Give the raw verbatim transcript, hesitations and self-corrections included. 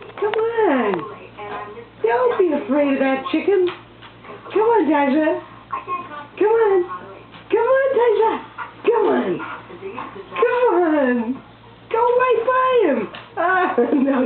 Come on. Don't be afraid of that chicken. Come on, Taja. Come on. Come on, Taja. Come on. Come on. Go right by him. Oh, no.